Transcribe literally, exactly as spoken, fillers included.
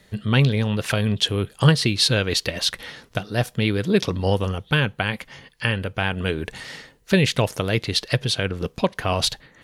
mainly on the phone to an I T service desk that left me with little more than a bad back and a bad mood. Finished off the latest episode of the podcast